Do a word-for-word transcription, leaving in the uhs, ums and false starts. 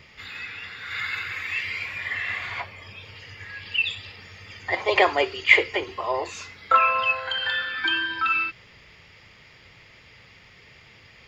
I think I might be tripping balls.